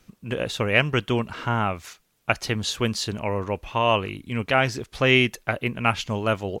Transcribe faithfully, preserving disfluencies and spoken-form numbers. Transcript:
sorry, Edinburgh don't have a Tim Swinson or a Rob Harley, you know, guys that have played at international level